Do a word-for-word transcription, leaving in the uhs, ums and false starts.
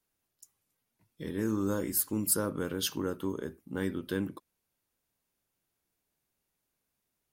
Eredu da hizkuntza berreskuratu nahi duten komunikazio.